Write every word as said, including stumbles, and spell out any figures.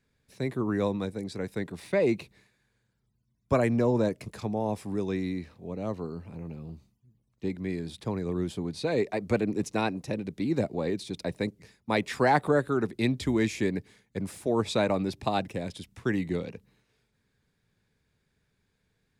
think are real and my things that I think are fake. But I know that can come off really whatever. I don't know. Dig me, as Tony La Russa would say. I, but it's not intended to be that way. It's just I think my track record of intuition and foresight on this podcast is pretty good.